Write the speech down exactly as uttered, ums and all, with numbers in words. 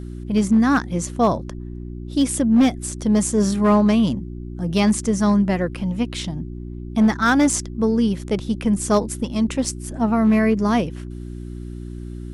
It is not his fault. He submits to Missus Romaine against his own better conviction, in the honest belief that he consults the interests of our married life.